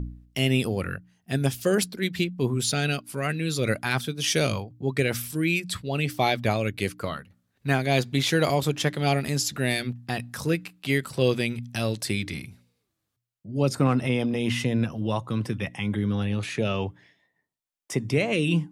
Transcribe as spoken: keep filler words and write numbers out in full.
any order. And the first three people who sign up for our newsletter after the show will get a free twenty-five dollars gift card. Now, guys, be sure to also check them out on Instagram at Click Gear Clothing L T D. What's going on, A M Nation? Welcome to the Angry Millennial Show. Today,